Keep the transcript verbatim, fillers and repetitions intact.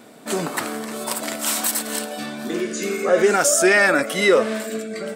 Vai ver na cena aqui, ó.